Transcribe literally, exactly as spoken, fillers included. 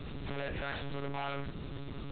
Let's action to the bottom.